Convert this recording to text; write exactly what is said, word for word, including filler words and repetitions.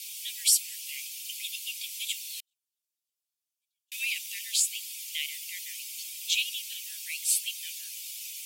Never smart bed, even individualized. Enjoy a better sleep night after night. J D. Power ranks Sleep Number